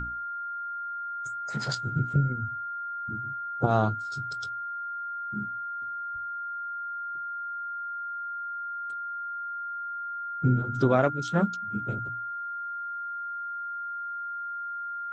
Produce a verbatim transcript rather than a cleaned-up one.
हाँ दोबारा पूछना।